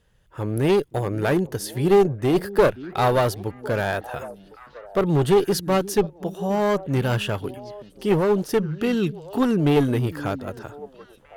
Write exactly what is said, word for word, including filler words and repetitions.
हमने ऑनलाइन तस्वीरें देखकर आवास बुक कराया था, पर मुझे इस बात से बहुत निराशा हुई कि वह उनसे बिल्कुल मेल नहीं खाता था।